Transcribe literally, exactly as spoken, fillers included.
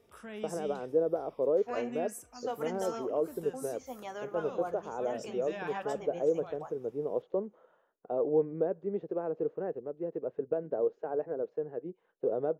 فاحنا بقى عندنا بقى خرايط او ماب اسمها The Ultimate Map. انت بتفتح على The Ultimate Map ده اي مكان في المدينة اصلا، والماب دي مش هتبقى على تليفونات، الماب دي هتبقى في البند او الساعة اللي احنا لابسينها دي، تبقى ماب